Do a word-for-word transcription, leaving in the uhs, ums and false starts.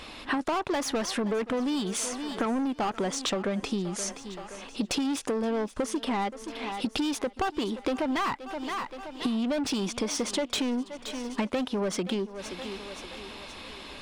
How thoughtless was Roberto Liz, the only thoughtless children tease. He teased the little pussycat, he teased the puppy, think of that. He even teased his sister too. I think he was a goop.